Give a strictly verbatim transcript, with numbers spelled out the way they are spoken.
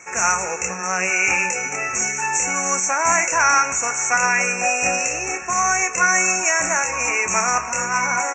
ก้าวไปสู่สายทางสดใสปล่อยภัยอย่าได้มาพา